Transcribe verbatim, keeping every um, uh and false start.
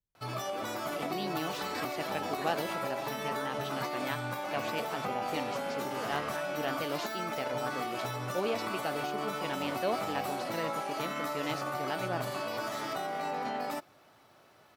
En niños, sin ser perturbados o que la presencia de una persona extraña cause alteraciones, se utilizará durante los interrogatorios. Hoy ha explicado su funcionamiento la consejera de Justicia y Funciones, Yolanda Ibarra.